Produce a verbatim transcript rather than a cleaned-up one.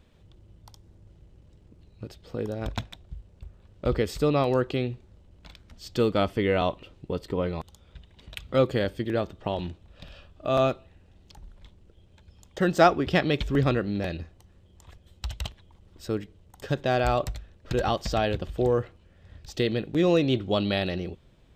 Let's play that. Okay, it's still not working. Still gotta figure out what's going on. Okay, I figured out the problem. Uh, turns out we can't make three hundred men. So cut that out, put it outside of the for statement. We only need one man anyway.